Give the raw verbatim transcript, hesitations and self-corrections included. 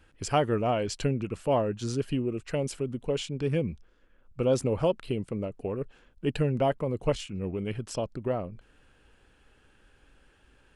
His haggard eyes turned to Defarge as if he would have transferred the question to him, but as no help came from that quarter, they turned back on the questioner when they had sought the ground.